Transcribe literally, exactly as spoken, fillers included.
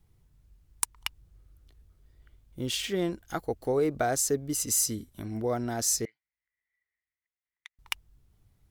Nhwiren akɔkɔɔ ebaasa bi sisi mboa no ase.